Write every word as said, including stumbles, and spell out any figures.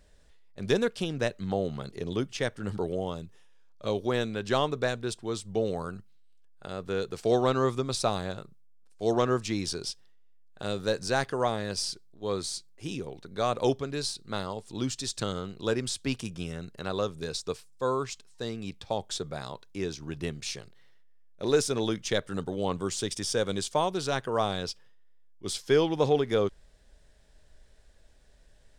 And then there came that moment in Luke chapter number one uh, when uh, John the Baptist was born, uh, the, the forerunner of the Messiah, forerunner of Jesus, uh, that Zacharias was healed. God opened his mouth, loosed his tongue, let him speak again, and I love this. The first thing he talks about is redemption. Now listen to Luke chapter number one, verse sixty-seven. His father Zacharias was filled with the Holy Ghost